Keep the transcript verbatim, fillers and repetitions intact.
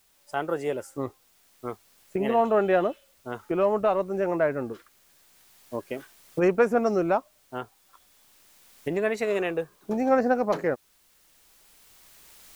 Santro G L S single owner വണ്ടിയാണ്. Kilometre അറുപത്തഞ്ച് എങ്ങാണ്ടായിട്ടുണ്ട്. Okay, replacement ഒന്നുമില്ല. എഞ്ചിൻ കണ്ടീഷൻ എങ്ങനെയുണ്ട്? എഞ്ചിൻ കണ്ടീഷൻ ഒക്കെ പക്കയാണ്.